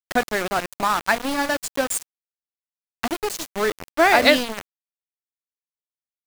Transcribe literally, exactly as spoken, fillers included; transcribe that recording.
country without his mom. I mean, that's just, I think it's just rude. Right. I mean,